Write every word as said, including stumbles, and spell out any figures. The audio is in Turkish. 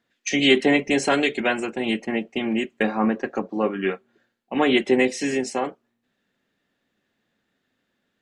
Çünkü yetenekli insan diyor ki ben zaten yetenekliyim deyip vehamete kapılabiliyor. Ama yeteneksiz insan